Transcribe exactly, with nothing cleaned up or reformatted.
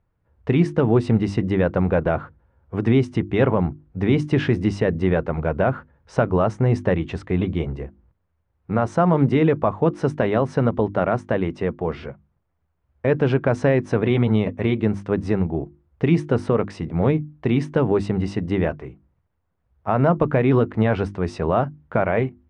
триста восемьдесят девятом годах, в двести первом — двести шестьдесят девятом годах, согласно исторической легенде. На самом деле поход состоялся на полтора столетия позже. Это же касается времени регенства Цзингу, триста сорок седьмой — триста восемьдесят девятый. Она покорила княжество Села, Карай,